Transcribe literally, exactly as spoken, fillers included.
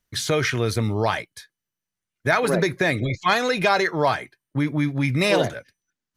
socialism right. That was Correct. the big thing. We finally got it right. We we we nailed Correct. it.